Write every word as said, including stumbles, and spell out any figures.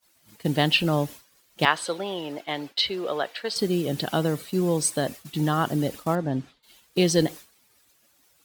conventional gasoline and to electricity and to other fuels that do not emit carbon is an